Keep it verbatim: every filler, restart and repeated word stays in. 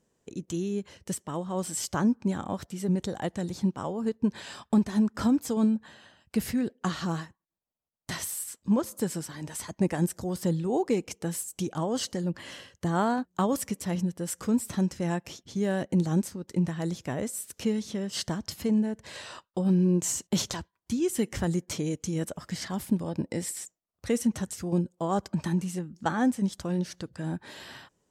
Idee des Bauhauses standen ja auch diese mittelalterlichen Bauhütten. Und dann kommt so ein Gefühl, aha, das musste so sein. Das hat eine ganz große Logik, dass die Ausstellung da ausgezeichnetes Kunsthandwerk hier in Landshut in der Heiliggeistkirche stattfindet. Und ich glaube, diese Qualität, die jetzt auch geschaffen worden ist, Präsentation, Ort und dann diese wahnsinnig tollen Stücke,